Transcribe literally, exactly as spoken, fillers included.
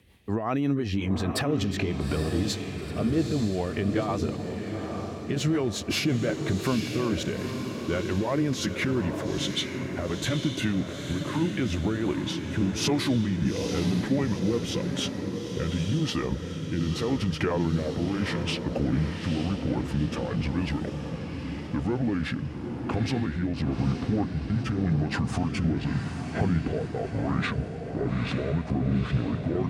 Iranian regime's intelligence capabilities amid the war in Gaza. Israel's Shin Bet confirmed Thursday that Iranian security forces have attempted to recruit Israelis through social media and employment websites and to use them in intelligence gathering operations, according to a report from the Times of Israel. The revelation comes on the heels of a report detailing what's referred to as a honeypot operation by the Islamic Revolutionary Guard